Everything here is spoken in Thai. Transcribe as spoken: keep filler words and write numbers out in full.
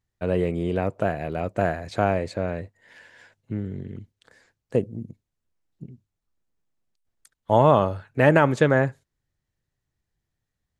อะไรอย่างนี้แล้วแต่แล้วแต่ใช่ใช่อืมแต่อ๋อแนะนำใช่ไหม